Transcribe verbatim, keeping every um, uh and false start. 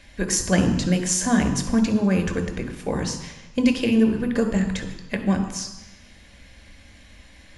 to explain, to make signs pointing away toward the big forest, indicating that we would go back to it at once.